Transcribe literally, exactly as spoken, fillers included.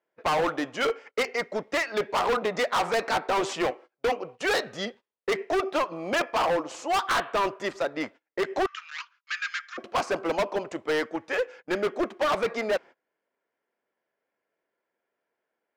paroles de Dieu et écouter les paroles de Dieu avec attention. Donc Dieu dit, écoute mes paroles, sois attentif, c'est-à-dire, écoute-moi, mais ne m'écoute pas simplement comme tu peux écouter, ne m'écoute pas avec une